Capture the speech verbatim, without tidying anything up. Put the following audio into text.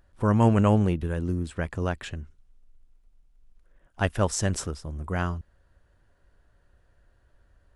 For a moment only did I lose recollection. I fell senseless on the ground.